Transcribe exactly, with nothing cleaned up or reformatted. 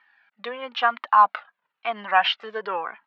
Dorina jumped up and rushed to the door.